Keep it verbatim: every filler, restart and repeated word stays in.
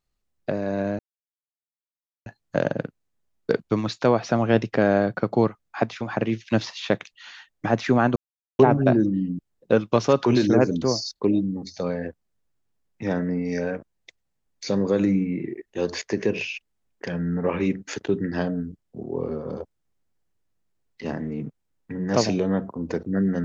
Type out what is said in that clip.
آه، آه، بمستوى حسام غالي ك- ككورة، محدش فيهم حريف بنفس الشكل، محدش فيهم عنده يلعب كل بقى ال... الباصات كل والسلوهات بتوعه. الليفلز، كل المستويات يعني. آه، حسام غالي لو تفتكر كان رهيب في توتنهام، ويعني من الناس طبعا. اللي أنا كنت أتمنى